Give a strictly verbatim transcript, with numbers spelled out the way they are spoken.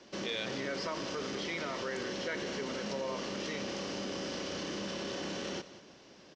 Yeah. And you have something for the machine operator to check it to when they pull it off the machine.